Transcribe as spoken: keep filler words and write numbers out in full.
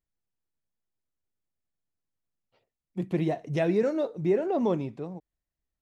Pero ya, ya vieron, lo- vieron los monitos.